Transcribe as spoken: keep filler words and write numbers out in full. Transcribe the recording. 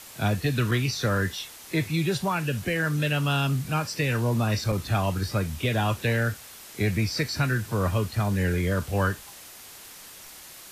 uh, did the research. If you just wanted a bare minimum, not stay in a real nice hotel, but just like get out there, it'd be six hundred dollars for a hotel near the airport.